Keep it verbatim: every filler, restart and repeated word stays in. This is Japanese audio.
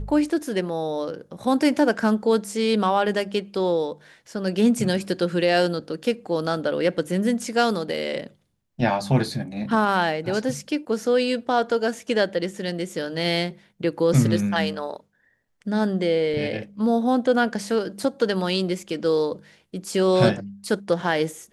こう一つでも、本当にただ観光地回るだけと、その現地のうん。人と触れ合うのと結構なんだろう、やっぱ全然違うので、いやー、そうですよね。はい。で、確かに。私結構そういうパートが好きだったりするんですよね。旅行うんうする際んの。なんで、えーもう本当なんかしょ、ちょっとでもいいんですけど、一応、はい。ちょっと、はい、